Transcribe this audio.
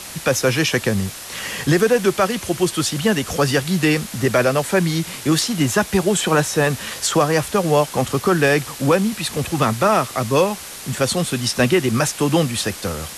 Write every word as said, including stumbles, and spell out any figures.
passagers chaque année. Les vedettes de Paris proposent aussi bien des croisières guidées, des balades en famille et aussi des apéros sur la Seine, soirées after work entre collègues ou amis puisqu'on trouve un bar à bord, une façon de se distinguer des mastodontes du secteur.